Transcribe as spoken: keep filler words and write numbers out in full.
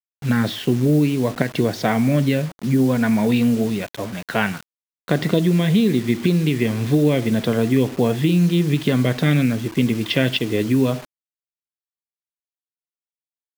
na asubuhi wakati wa saa moja jua na mawingu yataonekana. Katika juma hili vipindi vya mvua vinatarajiwa kuwa vingi vikiambatana na vipindi vichache vya jua